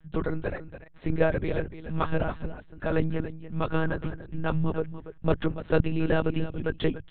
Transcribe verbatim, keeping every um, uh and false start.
தொடர்ந்தனர். சிங்காரவேலர், மகராசன், கலைஞர், மகாநதி, நம்மவர் மற்றும் சதி லீலாவதி இவற்றை